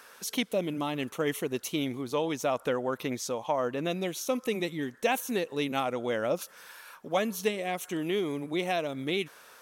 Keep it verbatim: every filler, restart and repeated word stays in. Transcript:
Let's keep them in mind and pray for the team who's always out there working so hard. And then there's something that you're definitely not aware of. Wednesday afternoon, we had a major